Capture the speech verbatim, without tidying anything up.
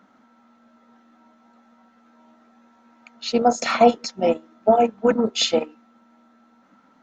She must hate me. Why wouldn't she?